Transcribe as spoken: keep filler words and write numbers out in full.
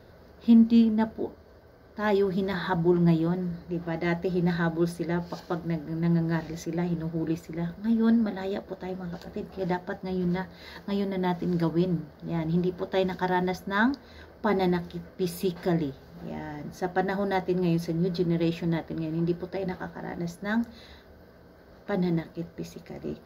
hindi na po tayo hinahabol ngayon, di ba? Dati hinahabol sila pag nag, nangangaril sila, hinuhuli sila. Ngayon, malaya po tayo mga kapatid, kaya dapat ngayon na, ngayon na natin gawin. Yan, hindi po tayo nakaranas ng pananakit physically. Yan, sa panahon natin ngayon, sa new generation natin ngayon, hindi po tayo nakakaranas ng pananakit physically.